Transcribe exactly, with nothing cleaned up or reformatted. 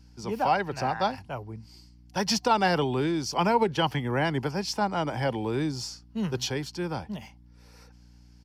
They're favourites, nah, aren't they? They'll win. They just don't know how to lose. I know we're jumping around here, but they just don't know how to lose. Mm. The Chiefs, do they? Yeah.